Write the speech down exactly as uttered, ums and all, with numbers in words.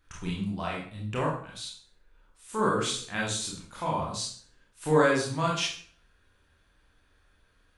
between light and darkness. First, as to the cause, for as much